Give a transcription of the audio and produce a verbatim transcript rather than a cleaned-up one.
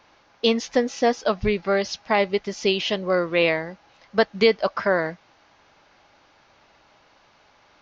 Instances of reverse privatization were rare, but did occur.